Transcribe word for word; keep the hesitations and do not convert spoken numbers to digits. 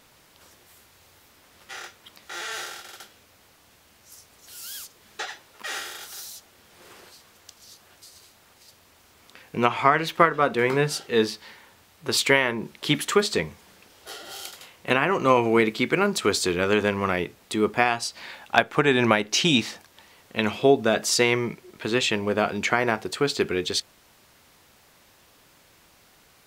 And the hardest part about doing this is the strand keeps twisting. And I don't know of a way to keep it untwisted other than when I do a pass, I put it in my teeth and hold that same position without and try not to twist it, but it just